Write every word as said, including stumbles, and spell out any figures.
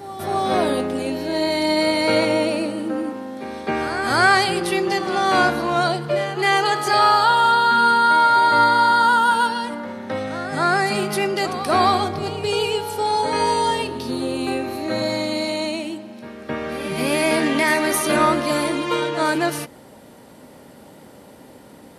I dreamed that love would never die. I dreamed that God would be forgiving. And I was young and unafraid.